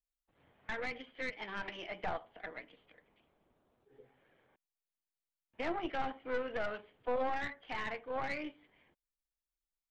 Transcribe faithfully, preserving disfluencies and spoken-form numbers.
are registered and how many adults are registered. Then we go through those four categories